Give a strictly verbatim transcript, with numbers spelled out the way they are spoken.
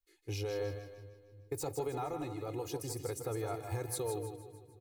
že keď sa povie Národné divadlo, všetci si predstavia hercov